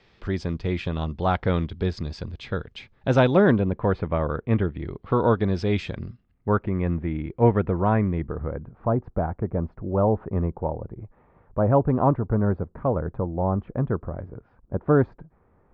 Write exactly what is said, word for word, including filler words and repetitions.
presentation on black-owned business in the church. As I learned in the course of our interview, her organization, working in the Over-the-Rhine neighborhood, fights back against wealth inequality by helping entrepreneurs of color to launch enterprises. At first,